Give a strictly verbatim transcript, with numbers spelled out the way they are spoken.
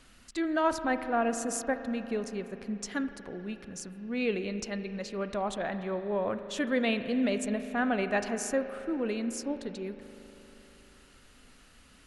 Do not, my Clara, suspect me guilty of the contemptible weakness of really intending that your daughter and your ward should remain inmates in a family that has so cruelly insulted you.